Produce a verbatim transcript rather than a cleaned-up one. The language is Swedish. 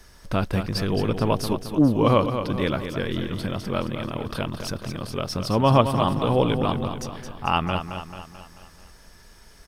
Tekniska rådet har varit så oerhört delaktiga i de senaste värvningarna och tränarsättningarna och sådär. Sen så har man hört från andra håll ibland att ah, men,